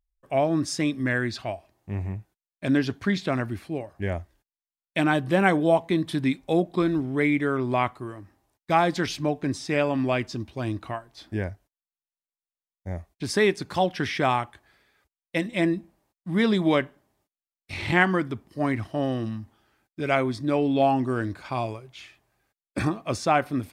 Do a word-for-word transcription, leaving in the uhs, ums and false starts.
all in Saint Mary's Hall. Mm-hmm. And there's a priest on every floor. Yeah. And I then I walk into the Oakland Raider locker room. Guys are smoking Salem Lights and playing cards. Yeah. Yeah. To say it's a culture shock, and and really what hammered the point home that I was no longer in college, aside from the